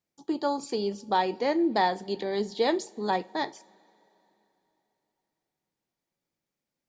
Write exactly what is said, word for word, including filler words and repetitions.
Hospital says Biden bass guitarist James likeness.